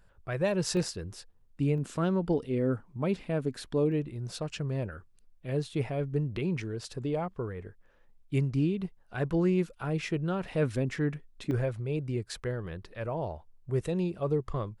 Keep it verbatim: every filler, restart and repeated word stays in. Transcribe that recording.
By that assistance, the inflammable air might have exploded in such a manner as to have been dangerous to the operator. Indeed, I believe I should not have ventured to have made the experiment at all with any other pump